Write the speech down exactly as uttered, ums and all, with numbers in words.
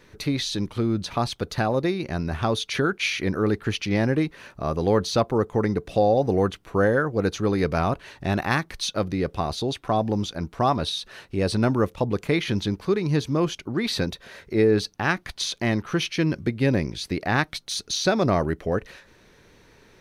Feast includes hospitality and the house church in early Christianity, uh, the Lord's Supper according to Paul, the Lord's Prayer, what it's really about, and Acts of the Apostles, Problems and Promise. He has a number of publications, including his most recent is Acts and Christian Beginnings, the Acts Seminar Report.